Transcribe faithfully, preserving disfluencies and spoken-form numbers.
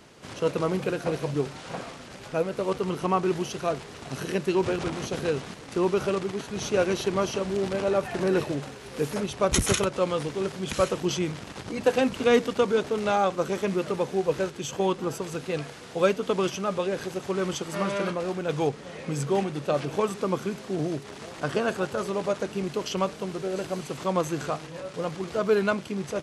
שאתה מאמין כליך לכבדו. ועל מטרות המלחמה בלבוש אחד, אחרי כן תראו בערך בלבוש אחר, תראו בחילו בלבוש שלישי, הרי שמה שאמרו אומר עליו כמלך הוא, לפי משפט השכל אתה אומר זאת, או לפי משפט החושים. ייתכן כי ראית אותו בהיותו נער, ואחרי כן בהיותו בחור, ואחרי זה תשחור אותו בסוף זקן, או ראית אותו בראשונה בריא, אחרי זה חולה במשך זמן שאתה מראהו מנהגו, מסגור מידותיו, בכל זאת המחליט הוא הוא. אכן ההחלטה זו לא באת כי מתוך שמעת אותו מדבר אליך מצבך ומזריך, אולם פעולתה בל אינם כי מצד